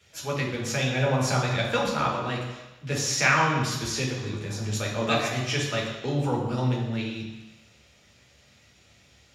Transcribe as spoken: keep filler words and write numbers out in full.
It's what they've been saying. I don't want to sound like a film snob, but like the sound specifically with this, I'm just like, oh, that's okay. It's just like overwhelmingly